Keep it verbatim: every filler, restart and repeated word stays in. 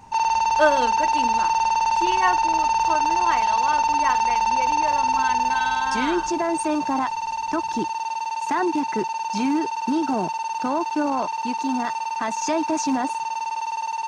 เออก็จริงว่ะเชี่ยกูทนไม่ไหวแล้วว่ากูอยากแดกเบียร์ที่เยอรมันนะじゅういちばん線からトキさんびゃくじゅうに号東京行きが発車いたします